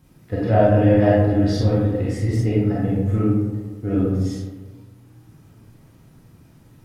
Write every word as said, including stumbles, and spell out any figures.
The traveler had to resort to existing unimproved roads.